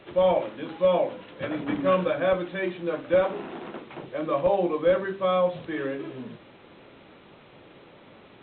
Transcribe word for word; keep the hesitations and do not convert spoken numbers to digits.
fallen, just fallen, and has become the habitation of devils and the hold of every foul spirit